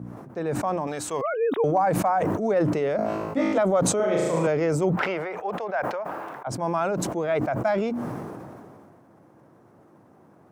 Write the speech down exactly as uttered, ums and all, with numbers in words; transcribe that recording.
téléphone, on est sur Wi-Fi ou L T E, puis que la voiture est sur le réseau privé Autodata, à ce moment-là, tu pourrais être à Paris,